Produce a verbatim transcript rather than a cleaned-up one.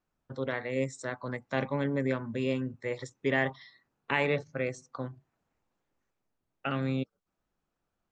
naturaleza, conectar con el medio ambiente, respirar aire fresco. A mí,